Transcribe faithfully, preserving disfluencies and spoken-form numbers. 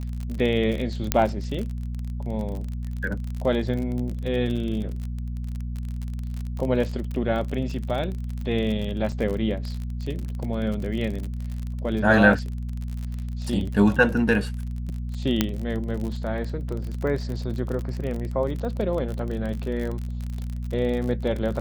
de, en sus bases, ¿sí? Como cuál es en el, como la estructura principal de las teorías, ¿sí? Como de dónde vienen, cuál es ah, la claro. base. Sí. Sí, ¿te gusta entender eso? Sí, me, me gusta eso, entonces pues eso yo creo que serían mis favoritas, pero bueno, también hay que eh, meterle otras